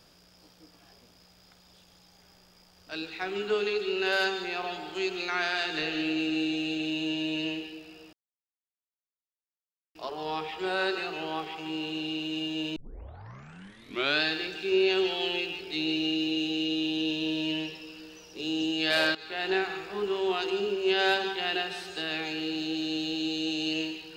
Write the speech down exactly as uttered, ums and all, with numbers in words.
الحمد لله رب العالمين الرحمن الرحيم مالك يوم الدين إياك نعبد وإياك نستعين